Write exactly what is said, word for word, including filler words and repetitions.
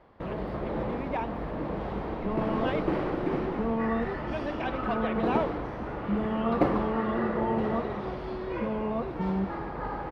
หรือยังรู้ไหมเรื่องนั้นกลายเป็นข่าวใหญ่ไปแล้ว